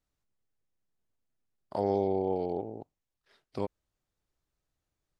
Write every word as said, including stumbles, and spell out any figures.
Oo, doğru.